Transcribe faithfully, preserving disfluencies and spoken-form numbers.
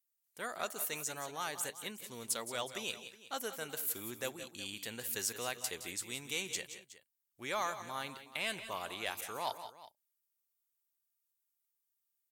There are other things in our lives that influence our well-being, other than the food that we eat and the physical activities we engage in. We are mind and body after all.